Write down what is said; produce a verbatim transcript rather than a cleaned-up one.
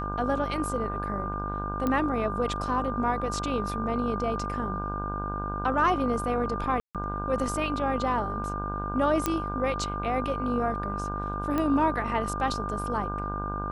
a little incident occurred, the memory of which clouded Margaret's dreams for many a day to come. Arriving as they were departing were the Saint George Allens, noisy, rich, arrogant New Yorkers, for whom Margaret had a special dislike.